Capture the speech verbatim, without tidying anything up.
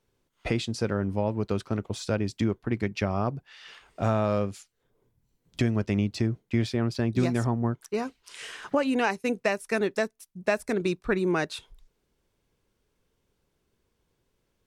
patients that are involved with those clinical studies do a pretty good job of doing what they need to. Do you understand what I'm saying? Doing yes. their homework? Yeah. Well, you know, I think that's going to, that's, that's going to be pretty much